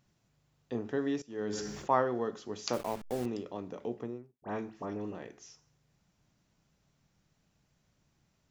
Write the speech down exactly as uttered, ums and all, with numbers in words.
In previous years, fireworks were set off only on the opening and final nights.